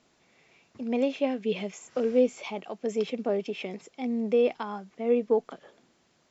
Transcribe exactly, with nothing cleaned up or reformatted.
In Malaysia we have always had opposition politicians and they are very vocal.